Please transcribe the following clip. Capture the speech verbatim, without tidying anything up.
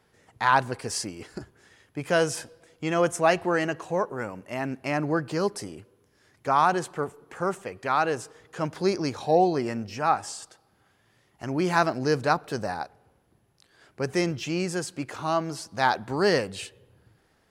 advocacy. Because, you know, it's like we're in a courtroom and, and we're guilty. God is per- perfect. God is completely holy and just. And we haven't lived up to that. But then Jesus becomes that bridge